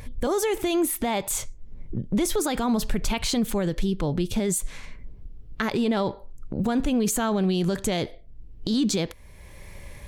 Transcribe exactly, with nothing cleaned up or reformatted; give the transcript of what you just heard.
Those are things that this was like almost protection for the people, because, uh, you know, one thing we saw when we looked at Egypt,